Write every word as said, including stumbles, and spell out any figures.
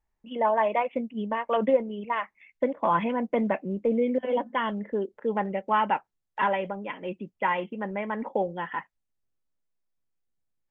ดีแล้วรายได้ฉันดีมากแล้วเดือนนี้ล่ะฉันขอให้มันเป็นแบบนี้ไปเรื่อยๆละกันคือคือมันเรียกว่าแบบอะไรบางอย่างในจิตใจที่มันไม่มั่นคงอะค่ะ